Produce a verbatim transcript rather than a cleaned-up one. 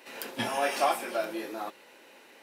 I don't like talking about Vietnam.